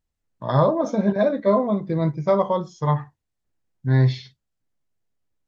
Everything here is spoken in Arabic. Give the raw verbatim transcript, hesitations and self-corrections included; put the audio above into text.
اهو بسهلها لك اهو، ما انت ما انت سهله خالص الصراحه. ماشي.